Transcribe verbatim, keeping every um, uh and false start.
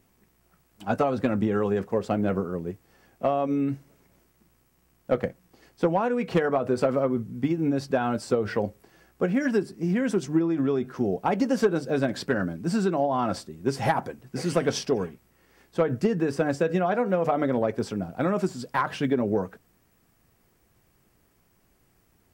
I thought I was going to be early. Of course, I'm never early. Um, okay, so why do we care about this? I've, I've beaten this down. It's social. But here's, this, here's what's really, really cool. I did this as, as an experiment. This is in all honesty. This happened. This is like a story. So I did this, and I said, you know, I don't know if I'm going to like this or not. I don't know if this is actually going to work.